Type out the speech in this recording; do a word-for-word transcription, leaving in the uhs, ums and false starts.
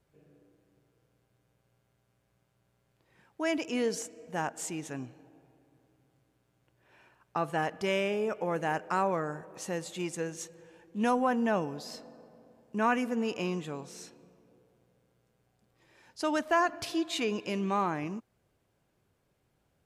When is that season? Of that day or that hour, says Jesus, no one knows, not even the angels. So with that teaching in mind,